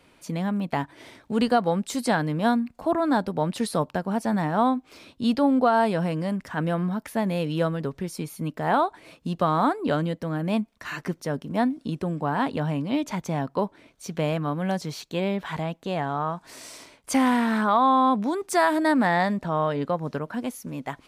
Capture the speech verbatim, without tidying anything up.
진행합니다. 우리가 멈추지 않으면 코로나도 멈출 수 없다고 하잖아요. 이동과 여행은 감염 확산의 위험을 높일 수 있으니까요. 이번 연휴 동안엔 가급적이면 이동과 여행을 자제하고 집에 머물러 주시길 바랄게요. 자, 어, 문자 하나만 더 읽어보도록 하겠습니다.